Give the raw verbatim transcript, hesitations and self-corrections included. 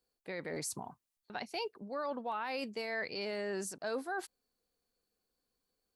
very, very small. I think worldwide there is over